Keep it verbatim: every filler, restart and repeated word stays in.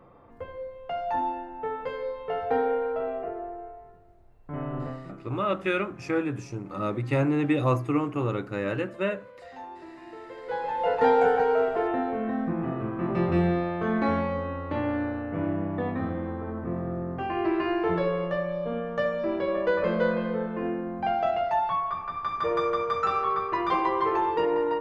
Aklıma atıyorum şöyle düşün abi, kendini bir astronot olarak hayal et ve